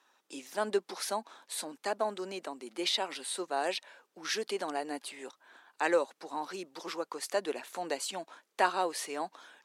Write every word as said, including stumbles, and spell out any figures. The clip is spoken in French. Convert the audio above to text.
et vingt-deux pour cent sont abandonnés dans des décharges sauvages ou jetés dans la nature. Alors, pour Henri Bourgeois-Costa de la fondation Tara Océan,